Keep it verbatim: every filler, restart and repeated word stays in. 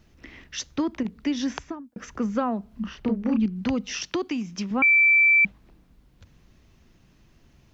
Что ты? Ты же сам так сказал, что будет дочь. Что ты издеваешься?